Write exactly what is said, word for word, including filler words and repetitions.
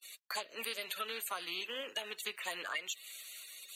Könnten wir den Tunnel verlegen, damit wir keinen Einschlag